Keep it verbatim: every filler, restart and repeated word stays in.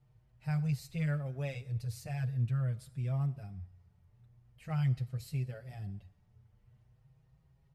how we stare away into sad endurance beyond them, trying to foresee their end.